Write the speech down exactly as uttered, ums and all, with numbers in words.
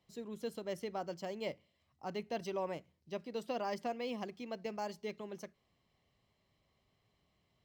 रूप से सुबह से बादल छाएंगे अधिकतर जिलों में, जबकि दोस्तों राजस्थान में ही हल्की मध्यम बारिश देखने को मिल सकती है।